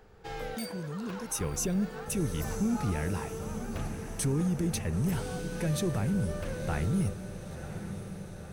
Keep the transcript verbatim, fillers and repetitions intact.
一股浓浓的酒香就已扑鼻而来。酌一杯陈酿，感受百米白面。